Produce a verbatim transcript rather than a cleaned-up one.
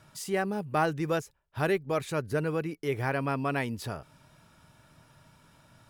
स्यामा बाल दिवस हरेक वर्ष जनवरी एघारमा मनाइन्छ।